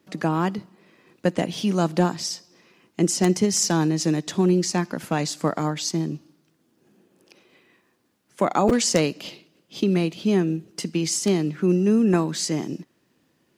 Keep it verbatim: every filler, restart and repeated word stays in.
God, but that he loved us and sent his Son as an atoning sacrifice for our sin. For our sake, he made him to be sin who knew no sin,